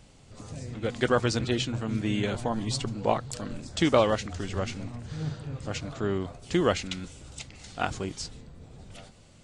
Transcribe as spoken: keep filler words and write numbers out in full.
We've got good representation from the uh, former Eastern Bloc, from two Belarusian crews, Russian, Russian crew, two Russian athletes.